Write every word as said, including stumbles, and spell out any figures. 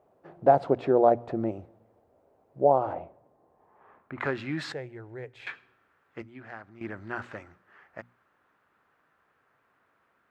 That's what you're like to me. Why? Because you say you're rich and you have need of nothing.